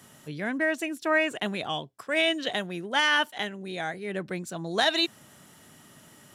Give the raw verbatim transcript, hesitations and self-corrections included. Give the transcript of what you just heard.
your embarrassing stories, and we all cringe and we laugh, and we are here to bring some levity